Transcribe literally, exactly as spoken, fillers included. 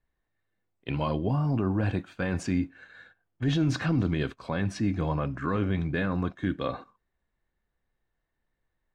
In my wild erratic fancy, visions come to me of Clancy gone a droving down the Cooper.